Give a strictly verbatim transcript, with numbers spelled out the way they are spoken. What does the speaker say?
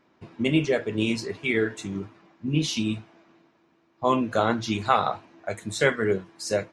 Many Japanese adhere to Nishi Honganji-ha, a conservative sect.